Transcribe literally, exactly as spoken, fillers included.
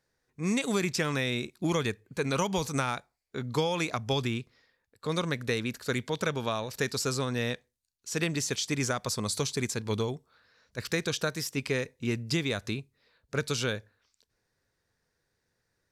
neuveriteľnej úrode. Ten robot na góly a body, Conor McDavid, ktorý potreboval v tejto sezóne sedemdesiatštyri zápasov na stoštyridsať bodov, tak v tejto štatistike je deviaty, pretože